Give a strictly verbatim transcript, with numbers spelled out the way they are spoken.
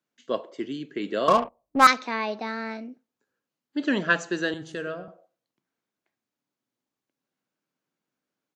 باکتری پیدا نکردن. میتونین حدس بزنین چرا؟